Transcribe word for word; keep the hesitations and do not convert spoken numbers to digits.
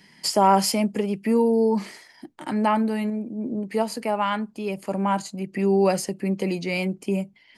Sta sempre di più andando in piuttosto che avanti e formarsi di più, essere più intelligenti.